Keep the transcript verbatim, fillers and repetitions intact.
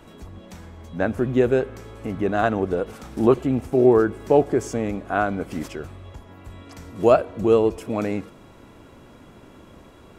Then forgive it and get on with it. Looking forward, focusing on the future. What will twenty